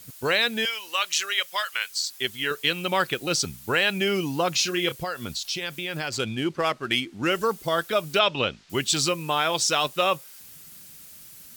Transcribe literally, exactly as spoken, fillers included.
Brand new luxury apartments. If you're in the market, listen, brand new luxury apartments. Champion has a new property, River Park of Dublin, which is a mile south of